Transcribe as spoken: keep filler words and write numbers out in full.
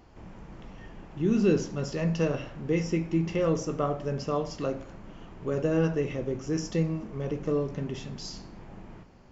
Users must enter basic details about themselves, like whether they have existing medical conditions.